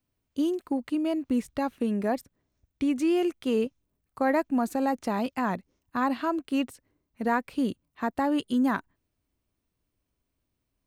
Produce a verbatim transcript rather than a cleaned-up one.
ᱤᱧ ᱠᱩᱠᱤᱢᱮᱱ ᱯᱤᱥᱴᱟ ᱯᱷᱤᱝᱜᱟᱨᱥ, ᱴᱤᱡᱤᱮᱞ ᱠᱳ ᱠᱚᱫᱚᱠ ᱢᱚᱥᱟᱞᱟ ᱪᱟᱭ ᱟᱨ ᱟᱨᱦᱟᱢ ᱠᱤᱰᱥ ᱨᱟᱠᱦᱤ ᱦᱟᱛᱟᱣᱤᱡᱽ ᱤᱧᱟᱜ